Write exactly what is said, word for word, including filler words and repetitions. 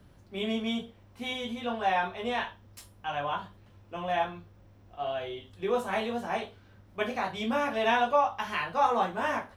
มีมีมีที่ที่โรงแรมไอเนี้ยอะไรวะโรงแรมเอ่อริเวอร์ไซด์ริเวอร์ไซด์บรรยากาศดีมากเลยนะแล้วก็อาหารก็อร่อยมาก